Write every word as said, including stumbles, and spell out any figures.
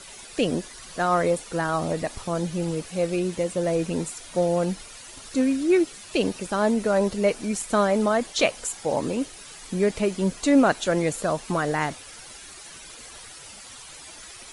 Think, Darius glowered upon him with heavy, desolating scorn. Do you think as I'm going to let you sign my cheques for me? You're taking too much on yourself, my lad.